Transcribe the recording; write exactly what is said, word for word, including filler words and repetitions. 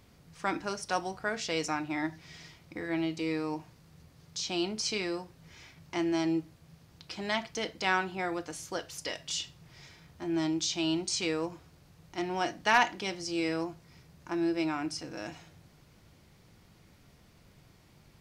front post double crochets on here. You're going to do chain two and then connect it down here with a slip stitch, and then chain two, and what that gives you, I'm moving on to the